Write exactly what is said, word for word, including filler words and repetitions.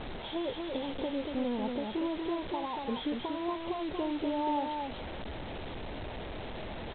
えっとですね、私も今日から牛さんを描いてみよう。